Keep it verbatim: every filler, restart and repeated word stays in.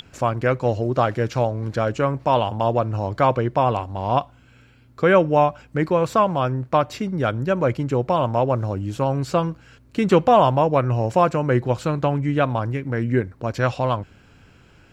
犯嘅一個好大嘅錯誤就係將巴拿馬運河交俾巴拿馬。佢又話美國有三萬八千人因為建造巴拿馬運河而喪生，建造巴拿馬運河花咗美國相當於一萬億美元，或者可能